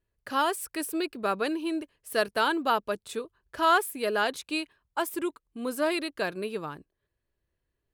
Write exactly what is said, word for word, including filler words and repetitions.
خاص قٕسمٕکۍ ببَن ہٕنٛدِ سرتان باپتھ چھُ خاص یلاج کہِ اثرُک مظٲہرٕ کرنہٕ یِوان۔